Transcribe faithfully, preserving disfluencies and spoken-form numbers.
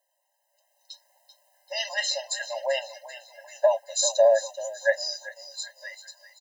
He listened to the wind and felt the stars drift.